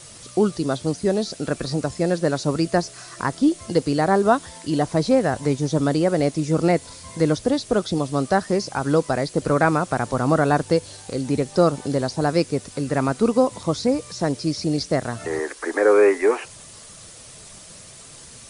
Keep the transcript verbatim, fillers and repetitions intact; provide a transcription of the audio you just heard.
Últimas funciones, representaciones de las obritas Aquí, de Pilar Alba, y La Falleda, de Josep María Benet y Jornet. De los tres próximos montajes habló para este programa, para Por Amor al Arte, el director de la Sala Beckett, el dramaturgo José Sanchís Sinisterra. El primero de ellos